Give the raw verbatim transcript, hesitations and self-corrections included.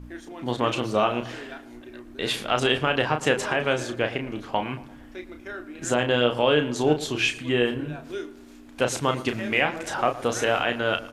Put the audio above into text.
muss man schon sagen. Ich, also ich meine, der hat es ja teilweise sogar hinbekommen, seine Rollen so zu spielen, dass man gemerkt hat, dass er eine